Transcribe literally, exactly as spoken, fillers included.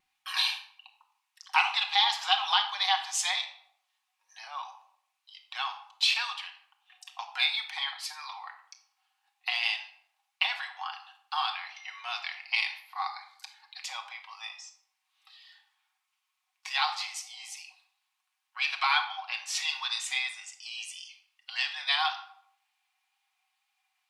I don't get a pass because I don't like what they have to say? No, you don't. Children, obey your parents in the Lord, and everyone honor your mother and father. I tell people this. Theology is easy. Reading the Bible and seeing what it says is easy. Living it out